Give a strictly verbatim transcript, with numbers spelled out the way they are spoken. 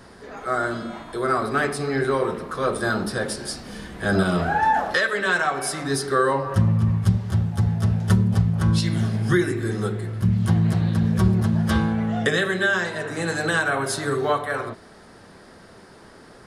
Um, when I was nineteen years old at the clubs down in Texas, and um, every night I would see this girl. She was really good looking. And every night, at the end of the night, I would see her walk out of the